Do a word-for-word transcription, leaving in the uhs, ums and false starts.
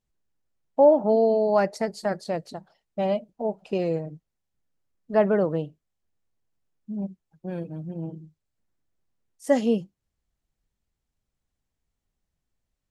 ओहो, अच्छा अच्छा अच्छा अच्छा। है। ओके। गड़बड़ हो गई। हम्म हम्म हम्म। सही।